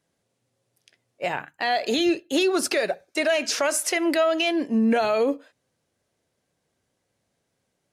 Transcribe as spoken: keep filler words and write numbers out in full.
Yeah, uh, he he was good. Did I trust him going in? No.